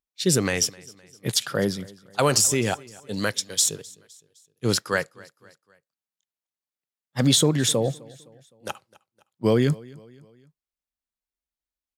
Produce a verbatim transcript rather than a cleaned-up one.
She's amazing. It's crazy. I went to see her in Mexico City. It was great. Have you sold your soul? No. Will you?